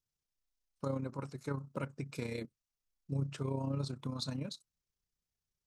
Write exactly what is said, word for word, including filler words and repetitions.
Fue un deporte que practiqué mucho en los últimos años.